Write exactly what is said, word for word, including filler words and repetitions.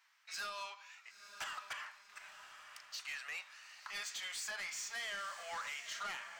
So, excuse me, is to set a snare or a trap.